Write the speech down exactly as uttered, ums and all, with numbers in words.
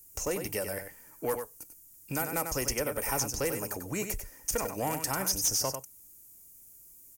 played together, or not not played together, but hasn't played in like a week. It's been a long time since the Celtics